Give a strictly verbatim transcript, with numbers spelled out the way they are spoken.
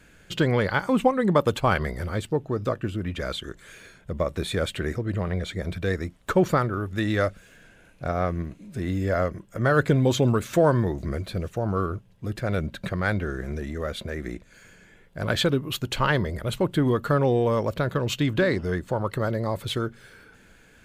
Interestingly, I was wondering about the timing, and I spoke with Doctor Zuhdi Jasser about this yesterday. He'll be joining us again today, the co-founder of the uh, um, the uh, American Muslim Reform Movement and a former lieutenant commander in the U S Navy. And I said it was the timing. And I spoke to uh, Colonel uh, Lieutenant Colonel Steve Day, the former commanding officer